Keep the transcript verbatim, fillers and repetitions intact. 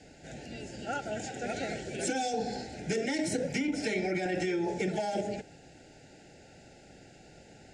So the next big thing we're going to do involves